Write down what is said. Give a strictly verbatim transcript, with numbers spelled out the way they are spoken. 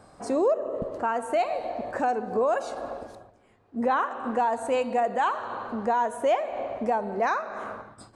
चूर का से खरगोश, गा गा से गदा, गा से गमला,